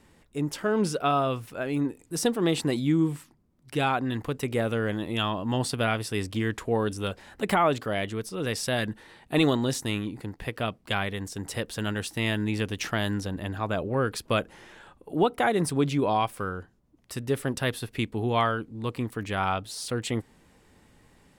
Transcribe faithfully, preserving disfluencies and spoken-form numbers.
In terms of, I mean, this information that you've gotten and put together, and you know, most of it obviously is geared towards the, the college graduates. As I said, anyone listening, you can pick up guidance and tips and understand these are the trends and, and how that works. But what guidance would you offer to different types of people who are looking for jobs, searching?